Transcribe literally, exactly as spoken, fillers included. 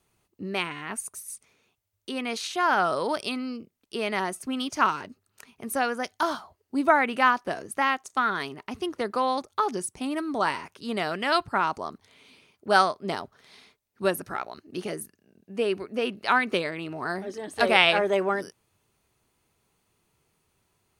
masks in a show in in uh, Sweeney Todd. And so I was like, oh, we've already got those. That's fine. I think they're gold. I'll just paint them black. You know, no problem. Well, no, it was a problem because they they aren't there anymore. I was going to say, okay. Or they weren't.